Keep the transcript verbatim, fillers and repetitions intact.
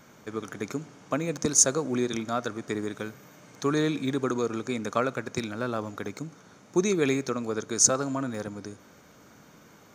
வாய்ப்புகள் கிடைக்கும். பணியிடத்தில் சக ஊழியர்களின் ஆதரவை பெறுவீர்கள். தொழிலில் ஈடுபடுபவர்களுக்கு இந்த காலகட்டத்தில் நல்ல லாபம் கிடைக்கும். புதிய வேலையை தொடங்குவதற்கு சாதகமான நேரம் இது.